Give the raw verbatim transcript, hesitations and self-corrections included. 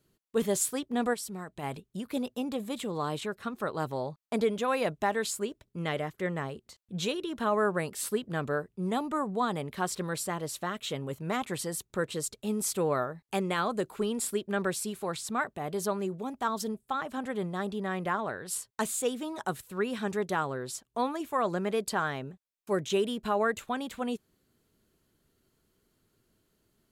With a Sleep Number Smart Bed, you can individualize your comfort level and enjoy a better sleep night after night. J D Power ranks Sleep Number number one in customer satisfaction with mattresses purchased in-store. And now the Queen Sleep Number C four Smart Bed is only one thousand five hundred ninety-nine dollars, a saving of three hundred dollars, only for a limited time. For J D Power twenty twenty